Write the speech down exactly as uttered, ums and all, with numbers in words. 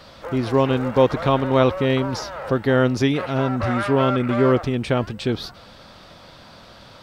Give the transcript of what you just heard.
He's run in both the Commonwealth Games for Guernsey and he's run in the European Championships